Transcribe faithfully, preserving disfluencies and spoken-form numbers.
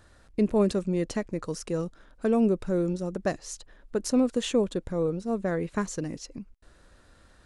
In point of mere technical skill, her longer poems are the best, but some of the shorter poems are very fascinating.